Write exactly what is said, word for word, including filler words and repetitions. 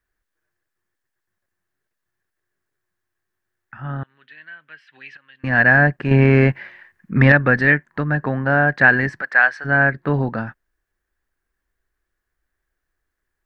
हाँ, मुझे ना बस वही समझ नहीं आ रहा कि मेरा बजट तो मैं कहूँगा चालीस पचास हज़ार तो होगा।